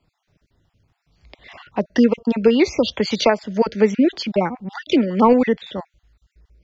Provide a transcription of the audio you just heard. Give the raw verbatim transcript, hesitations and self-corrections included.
А ты вот не боишься, что сейчас вот возьму тебя, выкину на улицу?